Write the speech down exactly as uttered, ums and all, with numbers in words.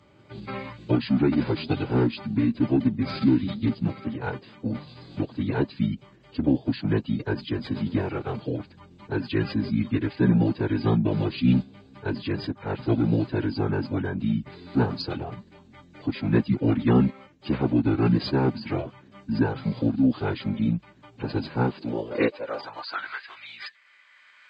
با شورای هشتاد و هشت به اعتقاد بسیاری یک نقطه عطف بود. نقطه عطفی که با خشونتی از جنس دیگر رقم خورد. از جنس زیر گرفتن معترضان با ماشین، از جنس پرتاب معترضان از بلندی و امثالان. خشونتی عریان که هواداران سبز را زخم خورده و خشمگین پس از هفت ماه اعتراض مسالمت‌آمیز